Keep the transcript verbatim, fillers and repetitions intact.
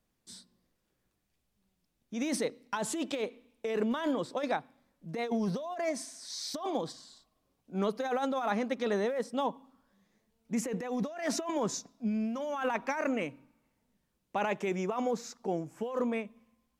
Y dice, así que hermanos, oiga, deudores somos. No estoy hablando a la gente que le debes, no. Dice, deudores somos, no a la carne, para que vivamos conforme